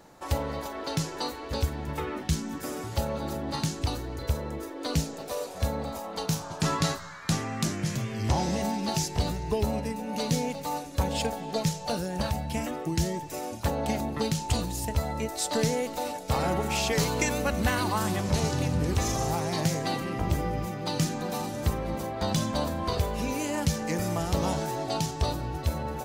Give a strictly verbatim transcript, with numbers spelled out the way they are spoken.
Straight, I was shaking, but now I am making it right. Here in my mind,